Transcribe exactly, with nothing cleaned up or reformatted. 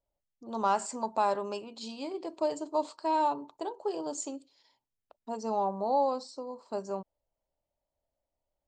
No máximo paro meio-dia e depois eu vou ficar tranquila, assim, fazer um almoço, fazer um